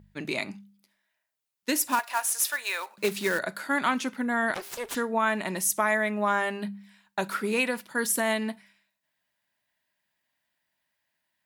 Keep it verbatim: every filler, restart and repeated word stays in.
human being. This podcast is for you if you're a current entrepreneur, a future one, an aspiring one, a creative person.